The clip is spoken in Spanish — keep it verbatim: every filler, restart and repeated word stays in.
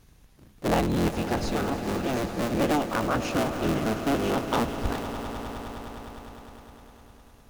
La nidificación ocurre de febrero a mayo y de otoño a otoño.